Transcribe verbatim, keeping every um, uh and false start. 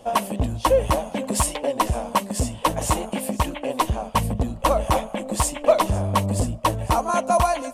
if you do anyhow, you go see anyhow, you go see. I say if you do anyhow, if you do anyhow, you go see anyhow, you go see anyhow.